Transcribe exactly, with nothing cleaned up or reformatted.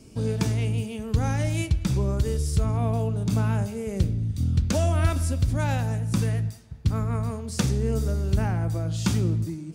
It ain't right, but it's all in my head. Oh, I'm surprised that I'm still alive. I should be